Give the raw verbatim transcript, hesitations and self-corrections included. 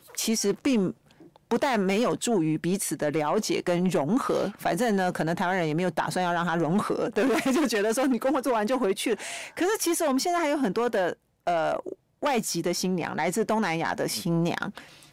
其实并不但没有助于彼此的了解跟融合，反正呢，可能台湾人也没有打算要让它融合，对不对？就觉得说你工作做完就回去了。可是其实我们现在还有很多的呃外籍的新娘，来自东南亚的新娘。